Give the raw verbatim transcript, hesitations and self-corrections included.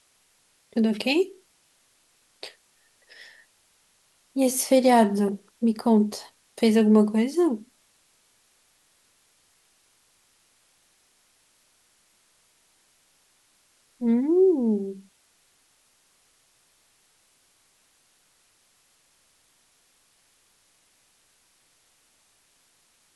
Tudo ok? E esse feriado? Me conta. Fez alguma coisa? Hum,